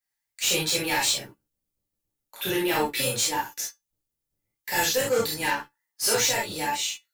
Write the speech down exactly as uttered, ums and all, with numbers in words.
księciem Jasiem, który miał pięć lat. Każdego dnia Zosia i Jaś